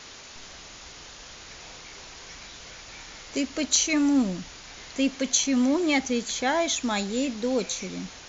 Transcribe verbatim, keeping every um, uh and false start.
Ты почему? Ты почему не отвечаешь моей дочери?